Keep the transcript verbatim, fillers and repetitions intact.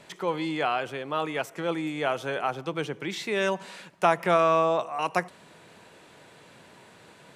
a že je malý a skvelý a že, a že dobre, že prišiel, tak, a tak